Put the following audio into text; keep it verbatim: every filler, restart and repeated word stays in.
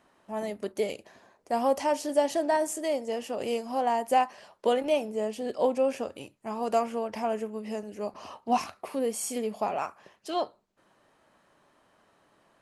欢的一部电影。然后它是在圣丹斯电影节首映，后来在柏林电影节是欧洲首映。然后当时我看了这部片子之后，哇，哭得稀里哗啦，就